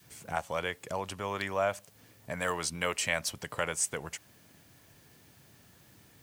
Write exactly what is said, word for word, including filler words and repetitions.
athletic eligibility left, and there was no chance with the credits that were